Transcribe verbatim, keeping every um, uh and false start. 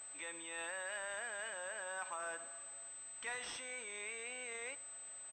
قم يا حد كشي